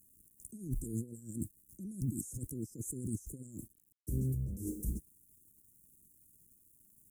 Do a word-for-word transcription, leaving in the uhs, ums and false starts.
Autóvolán, a megbízható sofőriskola.